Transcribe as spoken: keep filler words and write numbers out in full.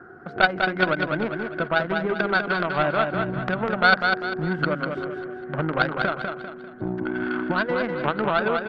कस्तो आइसक्यो भने पनि तपाईले एउटा मात्र नभएर डबल मार्क्स युज गर्नुहोस् भन्नु भएको छ। उहाँले भन्नुभयो